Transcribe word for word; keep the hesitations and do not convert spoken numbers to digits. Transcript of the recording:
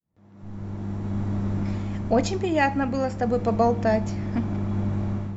очень приятно было с тобой поболтать